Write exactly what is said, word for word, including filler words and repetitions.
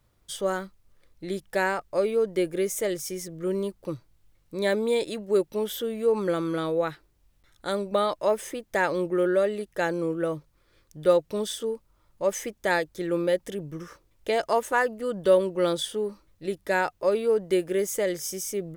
lika oyo degree celsius bluniku nyamie ibueku suyo mlamlawa angban ofita nglolo lika nulo dokunsu ofita kilometri blu ke ofaju donglonsu lika oyo degree celsius